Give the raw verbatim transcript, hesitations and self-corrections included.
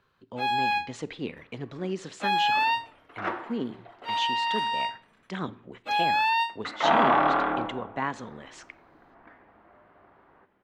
The old man disappeared in a blaze of sunshine, and the queen, as she stood there, dumb with terror, was changed into a basilisk.